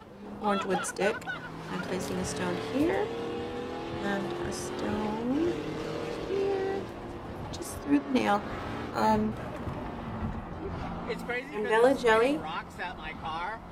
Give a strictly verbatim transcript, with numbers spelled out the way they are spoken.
orange wood stick. I'm placing a stone here and a stone here, just through the nail. Um, it's crazy and Bella Jelly. Rocks at my car.